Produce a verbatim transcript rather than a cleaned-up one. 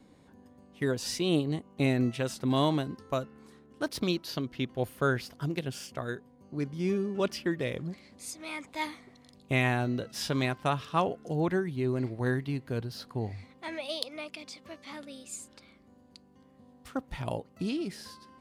hear a scene in just a moment, but let's meet some people first. I'm going to start with you. What's your name? Samantha. And Samantha, how old are you and where do you go to school? I'm eight and I go to Propel East. Propel East?